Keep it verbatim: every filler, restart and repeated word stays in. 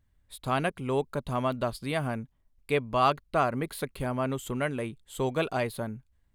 ਸਥਾਨਕ ਲੋਕ ਕਥਾਵਾਂ ਦੱਸਦੀਆਂ ਹਨ ਕਿ ਬਾਘ ਧਾਰਮਿਕ ਸਿੱਖਿਆਵਾਂ ਨੂੰ ਸੁਣਨ ਲਈ ਸੋਗਲ ਆਏ ਸਨ।